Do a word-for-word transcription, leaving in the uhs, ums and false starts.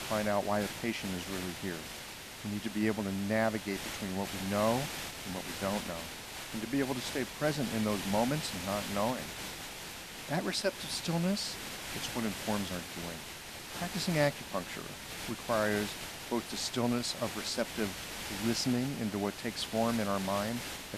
find out why the patient is really here. We need to be able to navigate between what we know and what we don't know. And to be able to stay present in those moments and not knowing. That receptive stillness, it's what informs our doing. Practicing acupuncture requires both the stillness of receptive listening into what takes form in our mind,